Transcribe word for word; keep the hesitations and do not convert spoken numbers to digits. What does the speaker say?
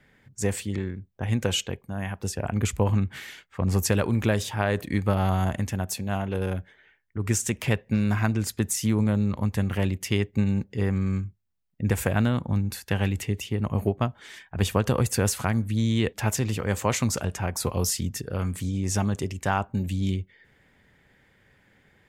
sehr viel dahinter steckt. Ne? Ihr habt das ja angesprochen, von sozialer Ungleichheit über internationale Logistikketten, Handelsbeziehungen und den Realitäten im, in der Ferne und der Realität hier in Europa. Aber ich wollte euch zuerst fragen, wie tatsächlich euer Forschungsalltag so aussieht. Wie sammelt ihr die Daten? Wie